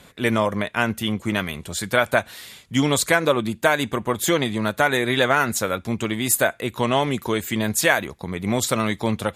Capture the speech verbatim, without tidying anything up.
le norme anti-inquinamento. Si tratta di uno scandalo di tali proporzioni, di una tale rilevanza dal punto di vista economico e finanziario, come dimostrano i contraccolpi